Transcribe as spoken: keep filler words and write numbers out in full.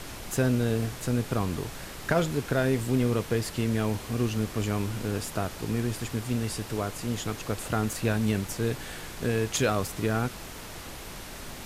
ceny, ceny prądu. Każdy kraj w Unii Europejskiej miał różny poziom startu. My jesteśmy w innej sytuacji niż na przykład Francja, Niemcy czy Austria.